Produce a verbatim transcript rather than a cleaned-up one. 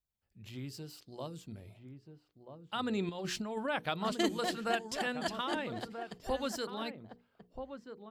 Jesus loves me. Jesus loves me. I'm an emotional wreck. I must have listened to that ten times. What was it like? What was it like?